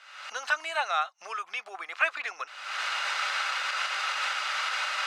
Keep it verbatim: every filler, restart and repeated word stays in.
नोंथांनि राङा मुलुगनि बबेनिफ्राय फैदोंमोन?